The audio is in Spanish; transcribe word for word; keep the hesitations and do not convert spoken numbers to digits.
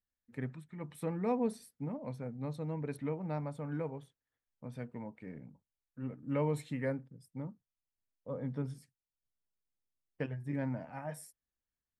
Crepúsculo pues, son lobos, ¿no? O sea, no son hombres lobo, nada más son lobos. O sea, como que lo- lobos gigantes, ¿no? O- entonces, que les digan, ah,